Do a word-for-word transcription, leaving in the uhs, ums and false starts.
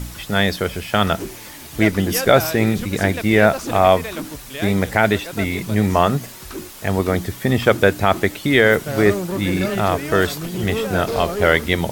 Shnayos Rosh Hashanah. We've been discussing the idea of being Mekadesh, the new month, and we're going to finish up that topic here with the uh, first Mishnah of Perek Gimel.